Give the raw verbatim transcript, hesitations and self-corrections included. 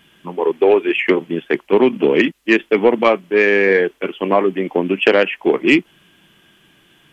numărul douăzeci și opt din sectorul doi. Este vorba de personalul din conducerea școlii.